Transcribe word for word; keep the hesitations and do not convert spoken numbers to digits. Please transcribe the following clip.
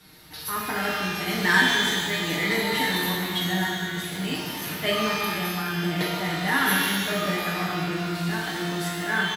Half an hour ತಿಂತಾನೆ. ನಾನು ತಿನ್ಸಿದ್ರೆ ಎರಡು ನಿಮಿಷ ಮೂರು ನಿಮಿಷದ ನಾನು ತಿನ್ನಿಸ್ತೀನಿ. ಟೈಮ್ ಆಗ್ತಿದೆಯಮ್ಮ ಅಂತ ಹೇಳ್ತಾ ಇದ್ದ. ತುಂಬ ಬೇರೆ ತಗೊಂಡಿದ್ದೀನಿ ಅಂತ ಅದಕ್ಕೋಸ್ಕರ